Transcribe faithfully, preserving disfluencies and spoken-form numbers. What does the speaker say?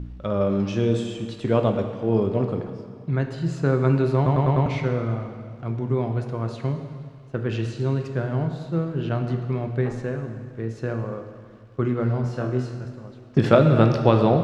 Hem, je suis titulaire d'un bac pro, heu, dans le commerce. Mathis, heu, vingt-deux ans, cherche, heu, un boulot en restauration. Ça fait j'ai six ans d'expérience, j'ai un diplôme en P S R, donc P S R, heu, polyvalent service et restauration. Stéphane, vingt-trois ans.